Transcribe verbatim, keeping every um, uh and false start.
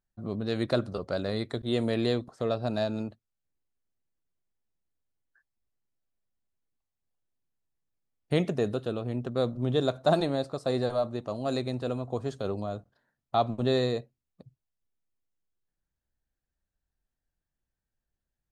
मुझे विकल्प दो पहले ये, क्योंकि ये मेरे लिए थोड़ा सा नया। हिंट दे दो, चलो हिंट पे मुझे लगता नहीं मैं इसको सही जवाब दे पाऊंगा, लेकिन चलो मैं कोशिश करूंगा। आप मुझे।